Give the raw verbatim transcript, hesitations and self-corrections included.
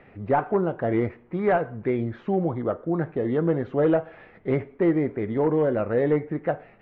ya con la carestía de insumos y vacunas que había en Venezuela, este deterioro de la red eléctrica